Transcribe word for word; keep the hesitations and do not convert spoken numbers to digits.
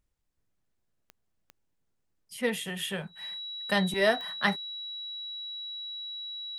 确实是，感觉哎，